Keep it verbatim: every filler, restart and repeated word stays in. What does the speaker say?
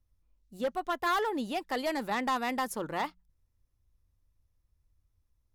எப்ப பார்த்தாலும் நீ ஏன் கல்யாணம் வேண்டாம் வேண்டாம் சொல்ற?